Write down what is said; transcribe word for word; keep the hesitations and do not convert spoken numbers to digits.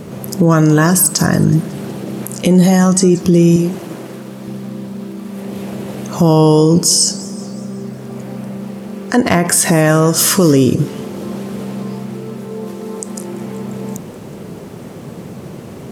One last time. Inhale deeply. Hold. And exhale fully.